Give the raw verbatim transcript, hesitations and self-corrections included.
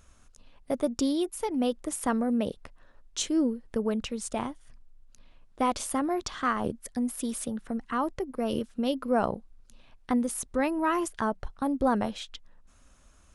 that the deeds that make the summer make to the winter's death, that summer tides unceasing from out the grave may grow, and the spring rise up unblemished